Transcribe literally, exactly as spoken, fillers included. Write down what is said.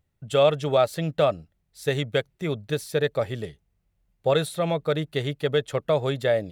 George Washington ସେହି ବ୍ୟକ୍ତି ଉଦ୍ଦେଶ୍ୟରେ କହିଲେ, ପରିଶ୍ରମ କରି କେହି କେବେ ଛୋଟ ହୋଇଯାଏନି ।